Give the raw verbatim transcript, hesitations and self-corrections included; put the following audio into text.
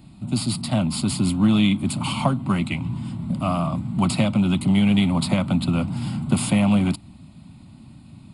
This is tense. This is really, it's heartbreaking uh, what's happened to the community and what's happened to the, the family. That's